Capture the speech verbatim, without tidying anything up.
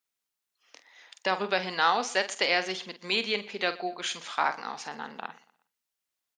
Darüber hinaus setzte er sich mit medienpädagogischen Fragen auseinander.